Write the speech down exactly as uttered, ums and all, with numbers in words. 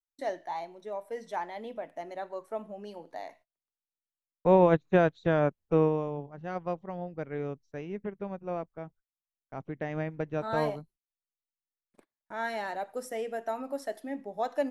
चलता है, मुझे ऑफिस जाना नहीं पड़ता है, मेरा वर्क फ्रॉम होम ही होता है। ओह अच्छा अच्छा, तो अच्छा आप वर्क फ्रॉम होम कर रहे हो, सही है फिर तो, मतलब आपका काफी टाइम वाइम बच जाता हाँ होगा। हाँ यार, आपको सही बताऊं, मेरे को सच में बहुत